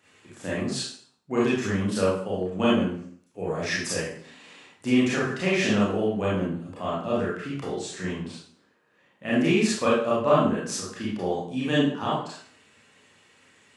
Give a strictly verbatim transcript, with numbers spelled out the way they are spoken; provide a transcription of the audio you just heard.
things were the dreams of old women, or I should say, the interpretation of old women upon other people's dreams. And these put abundance of people even out.